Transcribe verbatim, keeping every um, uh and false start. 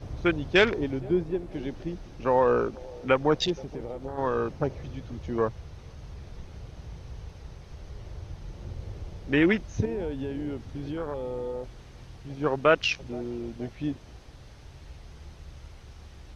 Ça nickel, et le deuxième que j'ai pris, genre euh, la moitié c'était vraiment euh, pas cuit du tout, tu vois. Mais oui, tu sais, euh, il y a eu plusieurs, euh, plusieurs batchs de, de cuit.